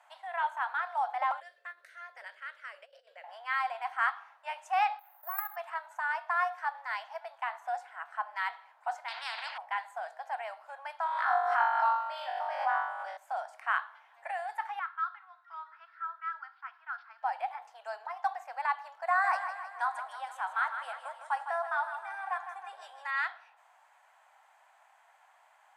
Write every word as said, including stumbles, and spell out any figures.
นี่คือเราสามารถโหลดไปแล้วเลือกตั้งค่าแต่ละท่าทางได้เองแบบง่ายๆเลยนะคะอย่างเช่นลากไปทางซ้ายใต้คำไหนให้เป็นการเซิร์ชหาคำนั้นเพราะฉะนั้นเนี่ยเรื่องของการเซิร์ชก็จะเร็วขึ้นไม่ต้องเอาคำ copy แล้วก็ไปวางเว็บเซิร์ชค่ะหรือจะขยับเมาส์เป็นวงกลมให้เข้าหน้าเว็บไซต์ที่เราใช้บ่อยได้ทันทีโดยไม่ต้องไปเสียเวลาพิมพ์ก็ได้นอกจากนี้ยังสามารถเปลี่ยนรูปพอยเตอร์เมาส์ให้น่ารักขึ้นได้อีกนะ